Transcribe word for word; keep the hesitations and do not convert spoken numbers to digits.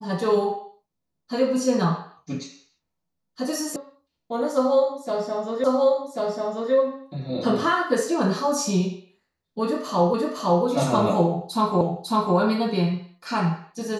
他就他就不见了，不见，他就是我那时候小小时候就时候小小时候就很怕，可是又很好奇，我就跑我就跑过去窗口窗口窗口外面那边看，就是